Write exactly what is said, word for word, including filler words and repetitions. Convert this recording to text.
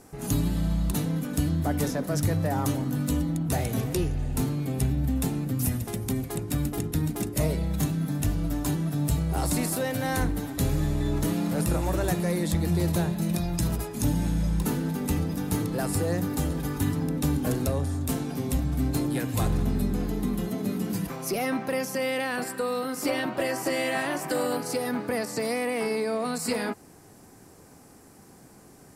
Pa' que sepas que te amo, baby. Ey. Así suena nuestro amor de la calle, chiquitita. La C, el dos y el cuatro. Siempre serás tú, siempre serás tú, siempre seré yo, siempre.